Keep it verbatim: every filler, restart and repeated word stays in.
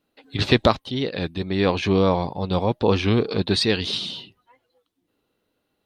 Il fait partie des meilleurs joueurs en Europe aux jeux de série.